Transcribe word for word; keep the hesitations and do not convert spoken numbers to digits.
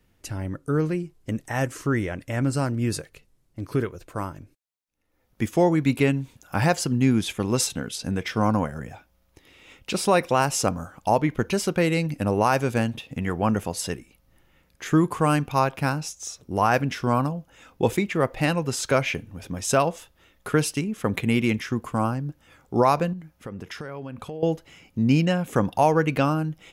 Time early and ad-free on Amazon Music. Include it with Prime. Before we begin, I have some news for listeners in the Toronto area. Just like last summer, I'll be participating in a live event in your wonderful city. True Crime Podcasts, live in Toronto, will feature a panel discussion with myself, Christy from Canadian True Crime, Robin from The Trail When Cold, Nina from Already Gone,